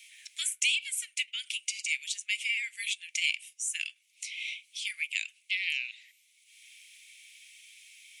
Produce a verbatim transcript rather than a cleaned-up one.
Plus, Dave is some debunking to do, which is my favorite version of Dave, so here we go. Yeah.